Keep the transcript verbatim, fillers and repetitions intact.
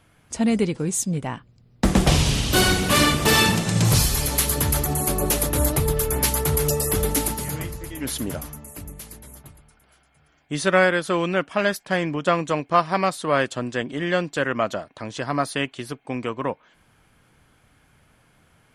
전해드리고 있습니다. 뉴스입니다. 이스라엘에서 오늘 팔레스타인 무장정파 하마스와의 전쟁 일 년째를 맞아 당시 하마스의 기습 공격으로